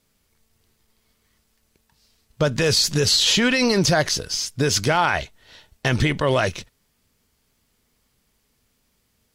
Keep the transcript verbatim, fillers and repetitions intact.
But this this shooting in Texas, this guy, and people are like,